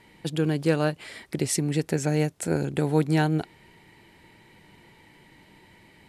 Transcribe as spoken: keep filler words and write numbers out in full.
až do neděle, kdy si můžete zajet do Vodňan.